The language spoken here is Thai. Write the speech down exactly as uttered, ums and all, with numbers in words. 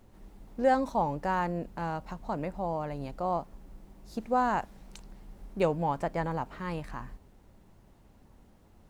เรื่องของการพักผ่อนไม่พออะไรเงี้ยก็คิดว่าเดี๋ยวหมอจัดยานอนหลับให้ค่ะ